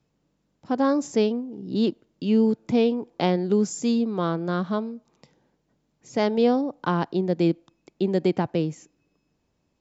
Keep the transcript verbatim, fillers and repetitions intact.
Pritam Singh Ip Yiu Tung and Lucy Ratnammah Samuel are in the in the database